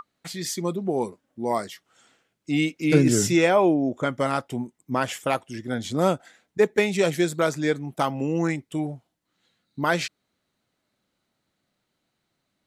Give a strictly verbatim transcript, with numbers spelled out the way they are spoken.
de cima do bolo, lógico. E, e se é o campeonato mais fraco dos Grand Slam, depende, às vezes o brasileiro não está muito, mas